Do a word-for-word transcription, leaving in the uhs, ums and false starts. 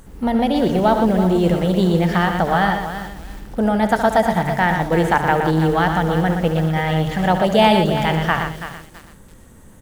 มันไม่ได้อยู่ที่ว่าคุณนนท์ดีหรือไม่ดีนะคะแต่ว่าคุณนนท์น่าจะเข้าใจสถานการณ์ของบริษัทเราดีว่าตอนนี้มันเป็นยังไงทางเราก็แย่อยู่เหมือนกันค่ะ